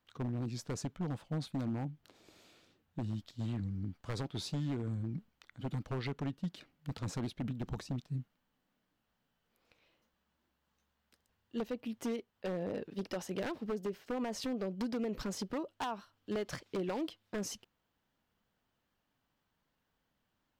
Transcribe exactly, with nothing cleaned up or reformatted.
comme il en existe assez peu en France finalement, et qui euh, présente aussi euh, tout un projet politique d'être un service public de proximité. La faculté euh, Victor Séguin propose des formations dans deux domaines principaux, arts, lettres et langues, ainsi que